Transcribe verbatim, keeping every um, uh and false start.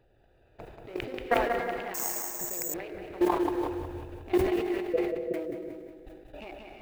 They just brought in the cow because they were waiting for Mom. And they just said,